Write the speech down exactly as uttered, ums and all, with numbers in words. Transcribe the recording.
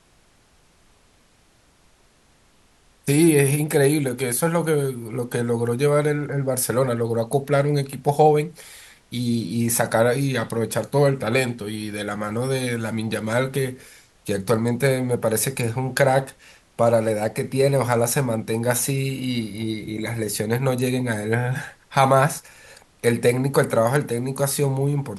Sí, es increíble, que eso es lo que, lo que logró llevar el, el Barcelona, logró acoplar un equipo joven y, y sacar y aprovechar todo el talento y de la mano de Lamine Yamal que, que actualmente me parece que es un crack para la edad que tiene, ojalá se mantenga así y, y- y las lesiones no lleguen a él jamás. El técnico, el trabajo del técnico ha sido muy importante.